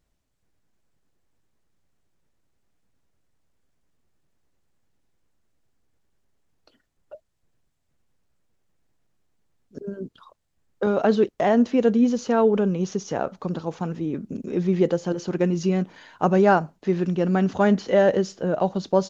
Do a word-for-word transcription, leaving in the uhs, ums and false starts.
Äh, Also entweder dieses Jahr oder nächstes Jahr. Kommt darauf an, wie, wie wir das alles organisieren. Aber ja, wir würden gerne. Mein Freund, er ist äh, auch aus Bosnien.